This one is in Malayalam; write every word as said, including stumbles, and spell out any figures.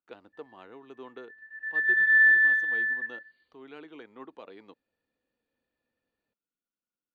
കനത്ത മഴ ഉള്ളതുകൊണ്ട് പദ്ധതി നാല് മാസം വൈകുമെന്ന് തൊഴിലാളികൾ എന്നോട് പറയുന്നു.